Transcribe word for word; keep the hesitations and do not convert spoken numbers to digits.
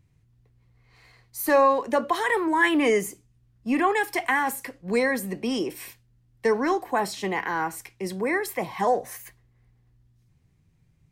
So the bottom line is, you don't have to ask, where's the beef? The real question to ask is, where's the health?